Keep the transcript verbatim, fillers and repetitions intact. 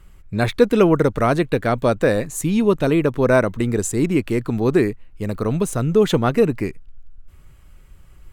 நஷ்டத்துல ஓடுற பிராஜக்ட்ட காப்பாத்த சிஈஓ தலையிடப் போறார் அப்படிங்கற செய்திய கேக்கும்போது எனக்கு ரொம்ப சந்தோஷமாக இருக்கு.